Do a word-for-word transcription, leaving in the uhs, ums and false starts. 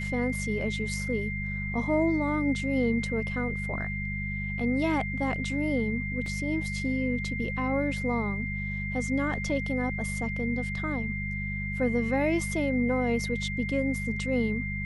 fancy as you sleep a whole long dream to account for it. And yet that dream, which seems to you to be hours long, has not taken up a second of time. For the very same noise which begins the dream